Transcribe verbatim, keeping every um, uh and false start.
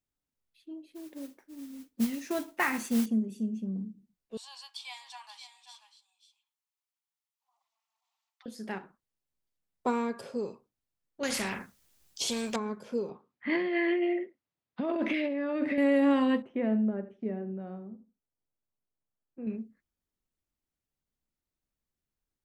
星星的注意，你是说大猩猩的猩猩吗？不是，是天上的天上的星星。不知道。巴克。为啥？星巴克。OK OK 啊！天哪天哪！嗯。